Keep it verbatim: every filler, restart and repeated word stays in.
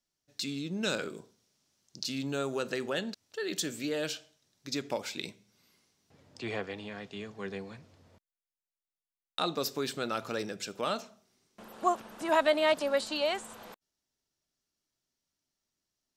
Do you know? Do you know where they went? Czyli czy wiesz, gdzie poszli? Do you have any idea where they went? Albo spójrzmy na kolejny przykład. Well, do you have any idea where she is?